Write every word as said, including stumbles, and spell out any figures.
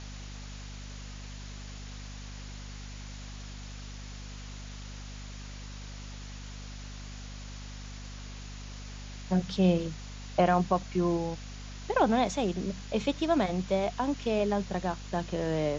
Ok, era un po' più... Però non è, sai, effettivamente anche l'altra gatta che